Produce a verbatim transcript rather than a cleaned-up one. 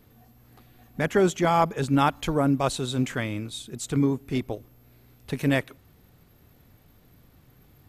Metro's job is not to run buses and trains, it's to move people, to connect